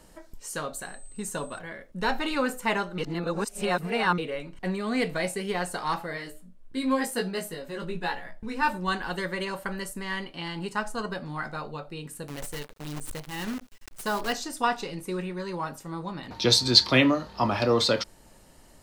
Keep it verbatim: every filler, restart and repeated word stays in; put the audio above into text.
So upset. He's so butthurt. That video was titled Meeting, and the only advice that he has to offer is be more submissive, it'll be better. We have one other video from this man, and he talks a little bit more about what being submissive means to him. So let's just watch it and see what he really wants from a woman. Just a disclaimer, I'm a heterosexual.